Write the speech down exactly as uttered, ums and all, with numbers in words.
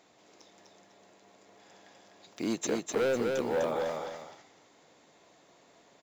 Питер Пэн два.